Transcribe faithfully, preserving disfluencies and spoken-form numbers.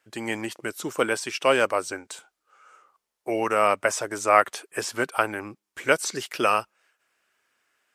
Dinge nicht mehr zuverlässig steuerbar sind. Oder besser gesagt, es wird einem plötzlich klar,